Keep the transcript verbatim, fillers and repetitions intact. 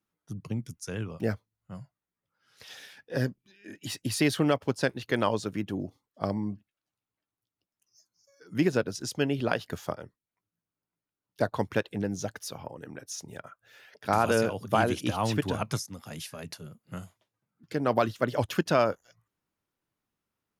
das bringt es selber. Ja. ja. Äh, ich, ich sehe es hundertprozentig genauso wie du. Ähm, wie gesagt, es ist mir nicht leicht gefallen, da komplett in den Sack zu hauen im letzten Jahr. Gerade ja auch weil ich da Twitter, und du hattest eine Reichweite. Ne? Genau, weil ich, weil ich auch Twitter